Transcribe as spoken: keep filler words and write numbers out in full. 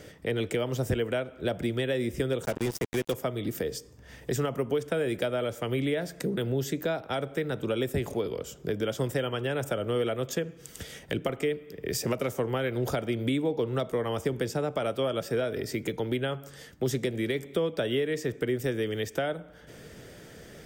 en el que vamos a celebrar la primera edición del Jardín Secreto Family Fest. Es una propuesta dedicada a las familias que une música, arte, naturaleza y juegos. Desde las once de la mañana hasta las nueve de la noche, el parque se va a transformar en un jardín vivo con una programación pensada para todas las edades y que combina música en directo, talleres, experiencias de bienestar.